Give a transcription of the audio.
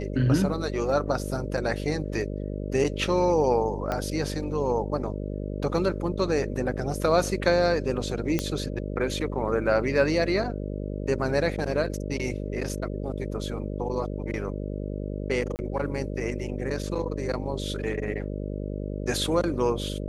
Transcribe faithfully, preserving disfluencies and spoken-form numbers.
Empezaron a ayudar bastante a la gente. De hecho, así haciendo, bueno, tocando el punto de, de la canasta básica, de los servicios y del precio como de la vida diaria, de manera general, sí, es la misma situación, todo ha subido. Pero igualmente el ingreso, digamos, eh, de sueldos